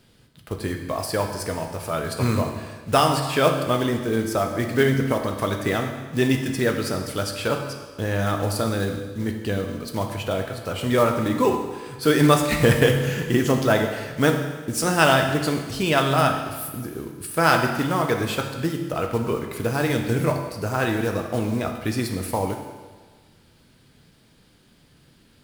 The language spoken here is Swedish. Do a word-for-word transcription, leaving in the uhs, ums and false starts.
på typ asiatiska mataffärer i Stockholm. Mm. Danskt kött, man vill inte, så här, vi behöver inte prata om kvaliteten. Det är nittiotre procent fläskkött eh, och sen är det mycket smakförstärkare och sånt där som gör att det blir god. Så i, i ett sånt läge. Men sådana här liksom hela färdigtillagade köttbitar på burk, för det här är ju inte rått, det här är ju redan ångat, precis som en falu.